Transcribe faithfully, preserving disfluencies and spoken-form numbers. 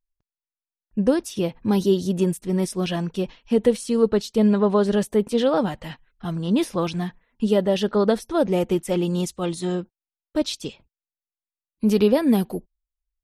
Дотье, моей единственной служанке, это в силу почтенного возраста тяжеловато, а мне несложно. Я даже колдовство для этой цели не использую. Почти. Деревянная кукла.